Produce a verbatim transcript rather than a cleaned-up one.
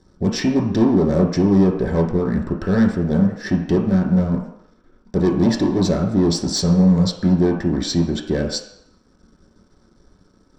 What she would do without Juliet to help her in preparing for them, she did not know, but at least it was obvious that someone must be there to receive his guest.